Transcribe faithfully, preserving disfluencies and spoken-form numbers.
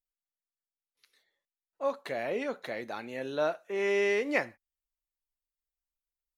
Ok, ok, Daniel. E niente.